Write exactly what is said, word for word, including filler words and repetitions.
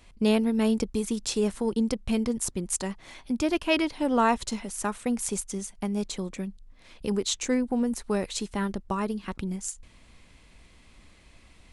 Nan remained a busy, cheerful, independent spinster and dedicated her life to her suffering sisters and their children, in which true woman's work she found abiding happiness.